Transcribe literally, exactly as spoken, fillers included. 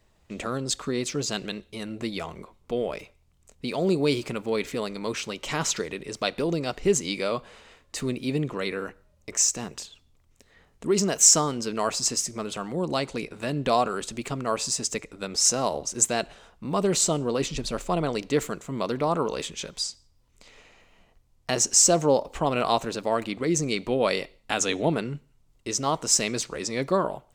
in turn creates resentment in the young boy. The only way he can avoid feeling emotionally castrated is by building up his ego to an even greater extent. The reason that sons of narcissistic mothers are more likely than daughters to become narcissistic themselves is that mother-son relationships are fundamentally different from mother-daughter relationships. As several prominent authors have argued, raising a boy as a woman is not the same as raising a girl.